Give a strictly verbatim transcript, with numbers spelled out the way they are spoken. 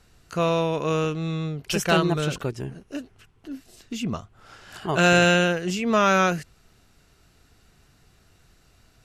Tylko um, czekamy... Czy stoi na przeszkodzie? Zima. Okay. E, zima...